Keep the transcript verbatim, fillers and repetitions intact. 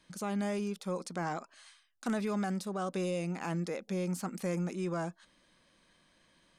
Because I know you've talked about kind of your mental well-being and it being something that you were